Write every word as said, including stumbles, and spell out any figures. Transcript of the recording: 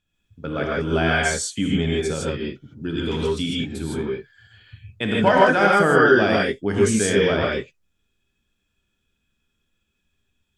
but like the last few minutes of it really goes deep into it. And the and part, part that I've heard, like where he said, like,